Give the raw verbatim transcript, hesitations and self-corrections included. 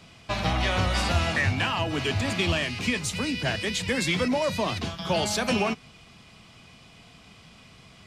And now, with the Disneyland Kids Free Package, there's even more fun. Call seven one...